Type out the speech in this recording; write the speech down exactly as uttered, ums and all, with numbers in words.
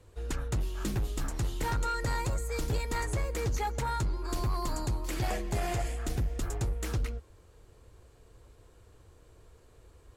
Kama unahisi kinazidi cha kwangu, kilete.